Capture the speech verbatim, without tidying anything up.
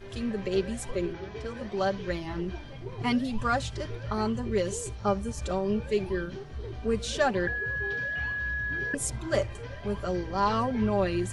the baby's finger till the blood ran, and he brushed it on the wrist of the stone figure, which shuddered and split with a loud noise.